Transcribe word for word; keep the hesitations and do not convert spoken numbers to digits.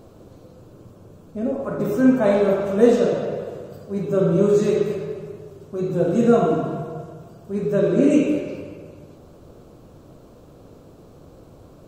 you know, a different kind of pleasure with the music, with the rhythm, with the lyric.